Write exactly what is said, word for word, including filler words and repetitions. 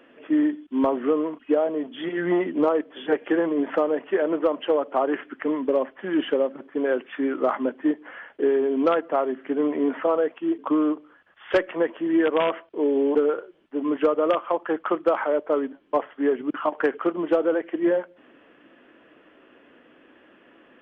که مزن یعنی جیوی نای تشکرین انسانه که انظام چوا تعریف بکن براستی شرافتین الچی رحمتی نای تعریف کردن انسانه که که سکنکی راست و مجادله خلق کرد حیاتا بس بیاج خلق کرد مجادله کریه